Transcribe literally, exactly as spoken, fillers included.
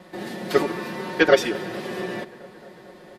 Это Россия.